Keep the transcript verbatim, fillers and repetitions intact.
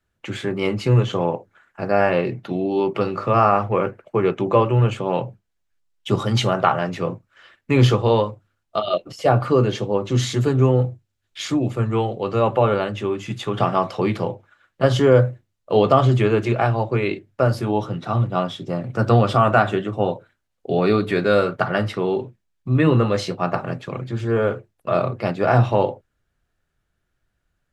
就是年轻的时候，还在读本科啊，或者或者读高中的时候，就很喜欢打篮球。那个时候，呃，下课的时候就十分钟、十五分钟，我都要抱着篮球去球场上投一投。但是呃我当时觉得这个爱好会伴随我很长很长的时间，但等我上了大学之后，我又觉得打篮球没有那么喜欢打篮球了，就是呃，感觉爱好。